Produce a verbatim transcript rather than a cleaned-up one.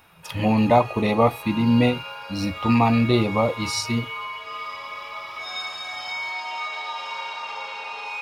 nkunda kureba filime zituma ndeba isi